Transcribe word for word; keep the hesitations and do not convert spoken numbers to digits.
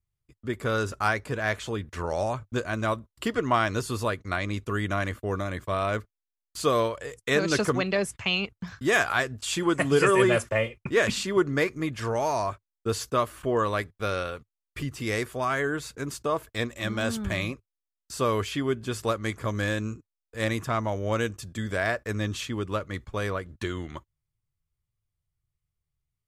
because I could actually draw. And now, keep in mind, this was like ninety-three, ninety-four, ninety-five. So, in so it's the just com- Windows Paint. Yeah, I she would literally. Just M S Paint. Yeah, she would make me draw the stuff for like the P T A flyers and stuff in M S mm. Paint. So she would just let me come in anytime I wanted to do that, and then she would let me play like Doom.